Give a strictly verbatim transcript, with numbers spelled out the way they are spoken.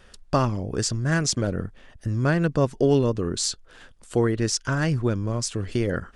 Bow is a man's matter, and mine above all others, for it is I who am master here.